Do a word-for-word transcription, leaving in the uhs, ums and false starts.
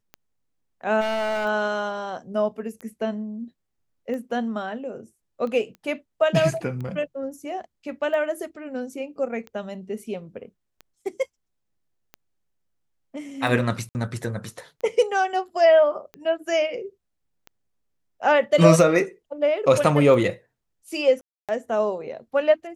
Ah, no, pero es que están, están malos. Ok, ¿qué palabra Están se mal. pronuncia? ¿Qué palabra se pronuncia incorrectamente siempre? A ver, una pista, una pista, una pista. No, no puedo, no sé. A ver, te lo ¿No voy sabe? a leer. O está Ponle- muy obvia. Sí, es, está obvia. Ponle atención.